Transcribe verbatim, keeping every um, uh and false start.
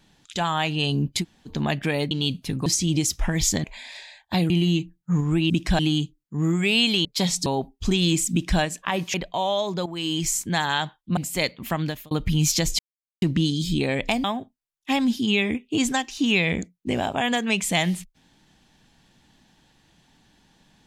dying to go to Madrid. I need to go see this person. I really, really, really, really just go, please, because I tried all the ways na mag-exit from the Philippines just to be here. And now, I'm here. He's not here. Diba? Parang that makes sense.